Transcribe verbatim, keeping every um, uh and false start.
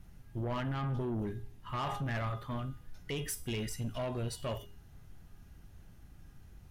Warrnambool Half Marathon takes place in August of